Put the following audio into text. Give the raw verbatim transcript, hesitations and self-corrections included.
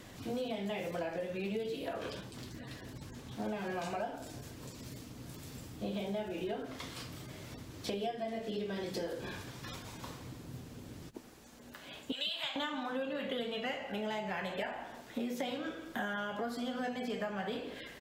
ഇനി എണ്ണ ഇടുമ്പോഴായിട്ടൊരു വീഡിയോ ചെയ്യാവുള്ളൂ. അങ്ങനെയാണ് നമ്മൾ ഈ ഹെന്ന വീഡിയോ ചെയ്യാൻ തന്നെ തീരുമാനിച്ചത്. ഇനി ഹെന്ന മുഴുവനും ഇട്ട് കഴിഞ്ഞിട്ട് നിങ്ങളെ കാണിക്കാം. ഈ സെയിം പ്രൊസീജിയർ തന്നെ ചെയ്താൽ മതി.